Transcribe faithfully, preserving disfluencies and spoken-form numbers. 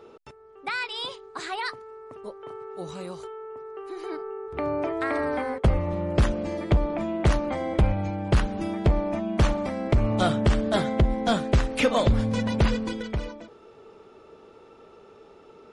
ダーリン、おはよう。お、おはよう。あー。Uh, uh, uh, come on.